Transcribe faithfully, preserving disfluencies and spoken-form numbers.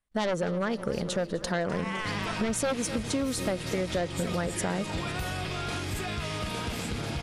That is unlikely, interrupted Tarling, and I say this with due respect for your judgment, Whiteside.